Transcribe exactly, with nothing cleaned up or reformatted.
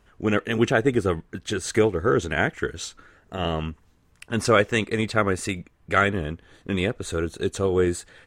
when, and which I think is a just skill to her as an actress. Um, and so I think anytime I see Guinan in the episode, it's, it's always